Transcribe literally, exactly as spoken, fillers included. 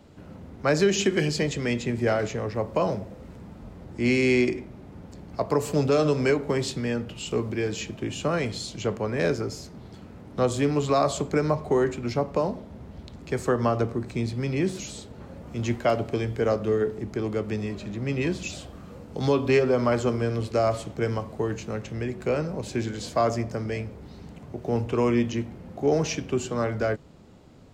Mas eu estive recentemente em viagem ao Japão e, aprofundando o meu conhecimento sobre as instituições japonesas, nós vimos lá a Suprema Corte do Japão, que é formada por quinze ministros, indicado pelo imperador e pelo gabinete de ministros. O modelo é mais ou menos da Suprema Corte norte-americana, ou seja, eles fazem também o controle de constitucionalidade